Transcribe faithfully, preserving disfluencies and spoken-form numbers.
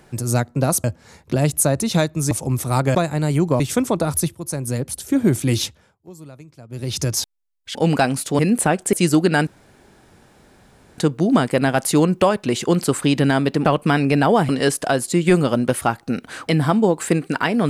und sagten das. Gleichzeitig halten sie auf Umfrage bei einer YouGov fünfundachtzig Prozent selbst für höflich. Ursula Winkler berichtet. Umgangston hin zeigt sich die sogenannte Boomer-Generation deutlich unzufriedener mit dem Laut man genauer hin ist als die jüngeren Befragten. In Hamburg finden einundsechzig